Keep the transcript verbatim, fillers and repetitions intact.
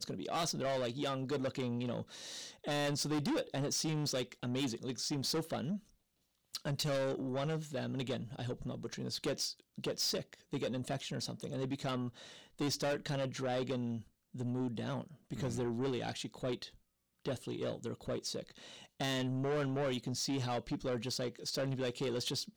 it's going to be awesome. They're all like young, good looking, you know, and so they do it, and it seems like amazing. Like, it seems so fun until one of them, and again, I hope I'm not butchering this, gets gets sick. They get an infection or something, and they become, they start kind of dragging the mood down because mm-hmm. they're really actually quite deathly ill. They're quite sick, and more and more you can see how people are just like starting to be like, hey, let's just